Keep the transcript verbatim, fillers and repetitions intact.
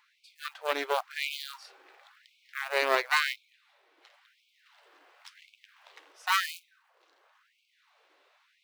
ten, twenty volt fans, anything like that. Sorry.